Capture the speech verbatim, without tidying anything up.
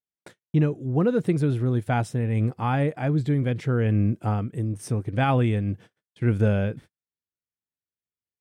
You know, one of the things that was really fascinating, I, I was doing venture in um, in Silicon Valley and sort of the